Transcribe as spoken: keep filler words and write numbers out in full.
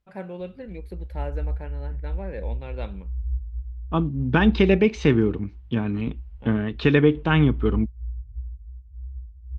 Makarna olabilir mi? Yoksa bu taze makarnalar falan var ya onlardan mı? Abi ben kelebek seviyorum. Yani e, kelebekten yapıyorum.